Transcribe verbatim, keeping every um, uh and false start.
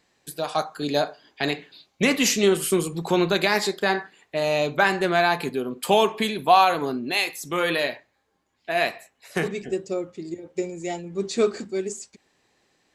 de hakkıyla hani ne düşünüyorsunuz bu konuda? Gerçekten e, ben de merak ediyorum. Torpil var mı? Net böyle. Evet. Tabii ki de torpil yok Deniz. Yani bu çok böyle